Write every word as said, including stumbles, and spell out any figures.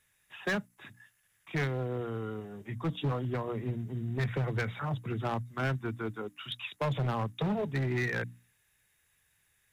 fait que, écoute, il y a, il y a une, une effervescence présentement de, de, de tout ce qui se passe alentour des...